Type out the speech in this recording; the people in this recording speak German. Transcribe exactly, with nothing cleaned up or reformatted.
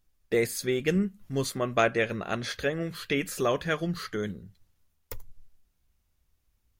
Deswegen muss man bei deren Anstrengung stets laut herumstöhnen.